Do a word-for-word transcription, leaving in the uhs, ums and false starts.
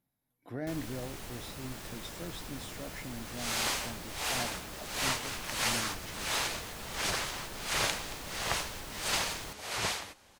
Granville received his first instruction in drawing from his father, a painter of miniatures.